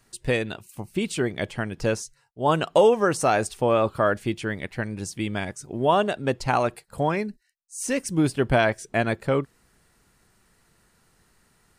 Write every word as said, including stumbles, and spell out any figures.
pin for featuring Eternatus, one oversized foil card featuring Eternatus V MAX, one metallic coin, six booster packs, and a code